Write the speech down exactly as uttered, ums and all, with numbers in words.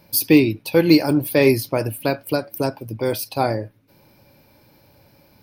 Speed, totally unfazed by the flap flap flap of the burst tire.